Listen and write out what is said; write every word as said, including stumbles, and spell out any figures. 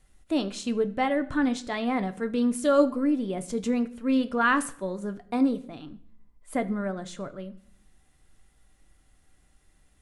think she would better punish Diana for being so greedy as to drink three glassfuls of anything, said Marilla shortly.